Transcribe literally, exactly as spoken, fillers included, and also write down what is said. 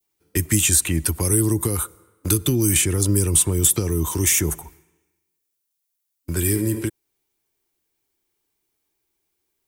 эпические топоры в руках, да туловище размером с мою старую хрущевку. Древний